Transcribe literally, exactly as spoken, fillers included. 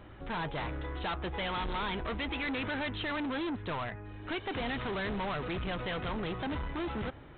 project. Shop the sale online or visit your neighborhood Sherwin-Williams store. Click the banner to learn more. Retail sales only. Some exclusions.